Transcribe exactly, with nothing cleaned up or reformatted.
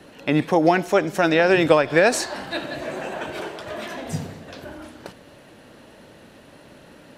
and you put one foot in front of the other and you go like this.